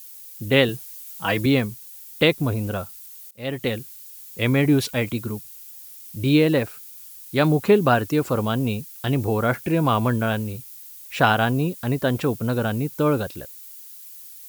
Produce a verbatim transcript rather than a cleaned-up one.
Del, I B M, tack Mahindra, Airtel, Amadeus IT group, D L F ह्या मुखेल भारतीय फर्मांनी आनी भोवराष्ट्रीय म्हामंडळांनी शारांनी आनी तांच्या उपनगरांनी तळ घातल्यात.